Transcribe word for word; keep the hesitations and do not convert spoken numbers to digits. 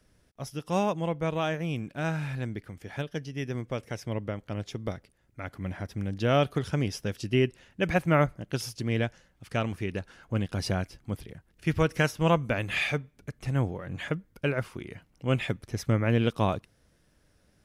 أصدقاء مربع الرائعين، أهلا بكم في حلقة جديدة من بودكاست مربع من قناة شباك. معكم أنا حاتم النجار، كل خميس ضيف جديد نبحث معه عن قصص جميلة، أفكار مفيدة ونقاشات مثرية. في بودكاست مربع نحب التنوع، نحب العفوية، ونحب تسمع معنا اللقاء.